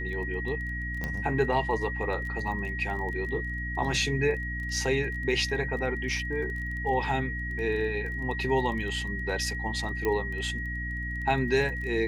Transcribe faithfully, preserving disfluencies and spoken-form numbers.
iyi oluyordu. Hem de daha fazla para kazanma imkanı oluyordu. Ama şimdi sayı beşlere kadar düştü. O hem e, motive olamıyorsun derse, konsantre olamıyorsun. Hem de e,